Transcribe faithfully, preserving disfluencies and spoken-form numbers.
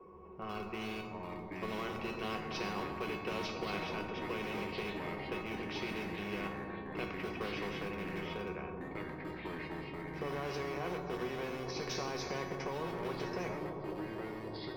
Uh, the alarm did not sound, but it does flash that display to indicate that you've exceeded the uh, temperature threshold setting that you set it at. So guys, there you have it, the Reven six size fan controller. What'd you think?